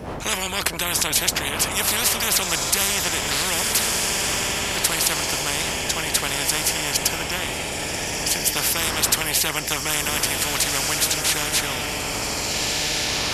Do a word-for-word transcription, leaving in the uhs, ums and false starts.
Hello and welcome to Dinostone's History Hit. If you listen to this on the day that it dropped, the twenty-seventh of May, twenty twenty, is eighty years to the day since the famous twenty-seventh of May nineteen forty when Winston Churchill